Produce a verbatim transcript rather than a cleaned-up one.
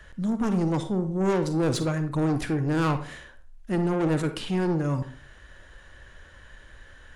Nobody in the whole world lives what I'm going through now, and no one ever can know.